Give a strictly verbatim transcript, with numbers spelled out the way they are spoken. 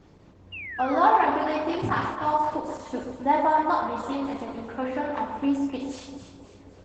Although regulating such falsehoods should therefore not be seen as an incursion on free speech.